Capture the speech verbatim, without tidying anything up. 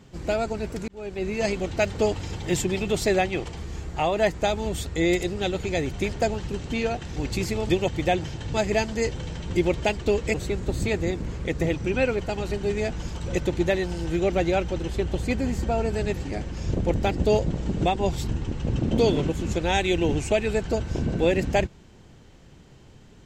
Estaba con este tipo de medidas y por tanto en su minuto se dañó. Ahora estamos eh, en una lógica distinta, constructiva, muchísimo, de un hospital más grande y por tanto en ciento siete, este es el primero que estamos haciendo hoy día, este hospital en rigor va a llevar cuatrocientos siete disipadores de energía, por tanto vamos todos los funcionarios, los usuarios de esto, poder estar